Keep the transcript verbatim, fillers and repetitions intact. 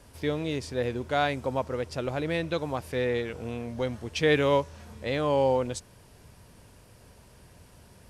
Y se les educa en cómo aprovechar los alimentos, cómo hacer un buen puchero, eh, o no sé.